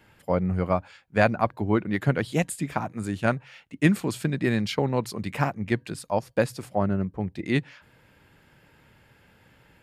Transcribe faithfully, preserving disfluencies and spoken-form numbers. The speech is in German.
Freunde und Hörer werden abgeholt und ihr könnt euch jetzt die Karten sichern. Die Infos findet ihr in den Shownotes und die Karten gibt es auf bestefreundinnen punkt de.